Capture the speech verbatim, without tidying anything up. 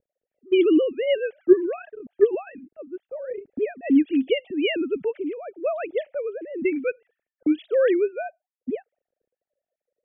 even though the end is through rise through lines of the story. Yeah, and you can get to the end of the book and you're like, well, I guess that was an ending, but whose story was that? Yeah.